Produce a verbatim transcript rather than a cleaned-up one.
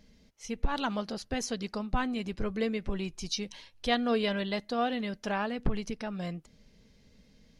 Si parla molto spesso di compagni e di problemi politici che annoiano il lettore neutrale politicamente.